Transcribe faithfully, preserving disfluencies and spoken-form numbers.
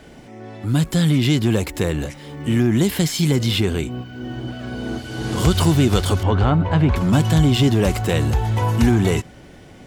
Matin léger de Lactel, le lait facile à digérer. Retrouvez votre programme avec Matin léger de Lactel, le lait